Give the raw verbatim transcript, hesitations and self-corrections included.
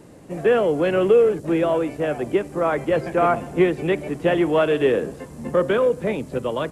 Bill, win or lose, we always have a gift for our guest star. Here's Nick to tell you what it is. For Bill Paints at the Lexus